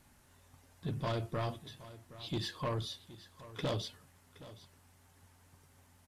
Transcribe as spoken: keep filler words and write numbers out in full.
The boy brought his horse closer.